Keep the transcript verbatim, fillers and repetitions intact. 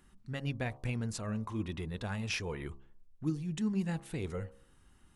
Many back payments are included in it, I assure you. Will you do me that favor?